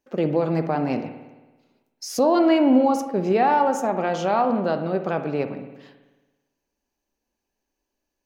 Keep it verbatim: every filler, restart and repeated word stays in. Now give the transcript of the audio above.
приборной панели. Сонный мозг вяло соображал над одной проблемой.